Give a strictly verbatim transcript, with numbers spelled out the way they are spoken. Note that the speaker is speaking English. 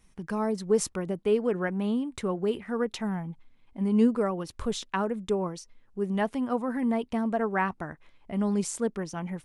The guards whispered that they would remain to await her return, and the new girl was pushed out of doors with nothing over her nightgown but a wrapper and only slippers on her